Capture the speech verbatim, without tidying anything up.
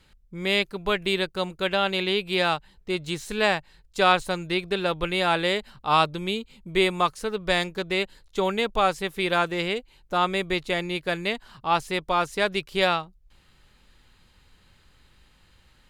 में इक बड्डी रकम कढाने लेई गेआ ते जिसलै चार संदिग्ध लब्भने आह्‌ले आदमी बेमकसद बैंक दे चौनें पास्सै फिरा दे हे तां में बेचैनी कन्नै आस्सै-पास्सेआ दिक्खेआ।